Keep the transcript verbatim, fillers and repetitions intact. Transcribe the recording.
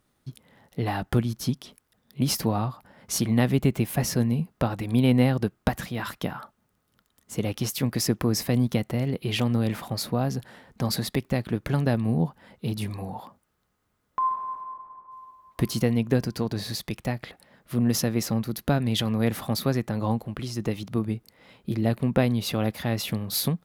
La politique, l'histoire, s'ils n'avaient été façonnés par des millénaires de patriarcat. C'est la question que se posent Fanny Cattel et Jean-Noël Françoise dans ce spectacle plein d'amour et d'humour. Petite anecdote autour de ce spectacle, vous ne le savez sans doute pas, mais Jean-Noël Françoise est un grand complice de David Bobet. Il l'accompagne sur la création son